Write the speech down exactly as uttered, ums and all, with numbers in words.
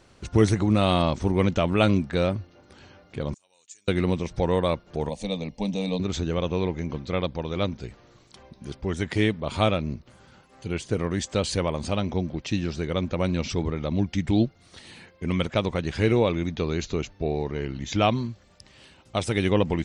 Después de que una furgoneta blanca que avanzaba a ochenta kilómetros por hora por la acera del puente de Londres se llevara todo lo que encontrara por delante. Después de que bajaran tres terroristas, se abalanzaran con cuchillos de gran tamaño sobre la multitud en un mercado callejero al grito de "esto es por el Islam", hasta que llegó la policía